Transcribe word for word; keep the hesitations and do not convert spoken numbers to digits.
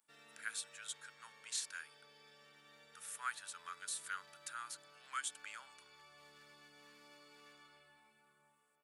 Passengers could not be stayed. The fighters among us found the task almost beyond them.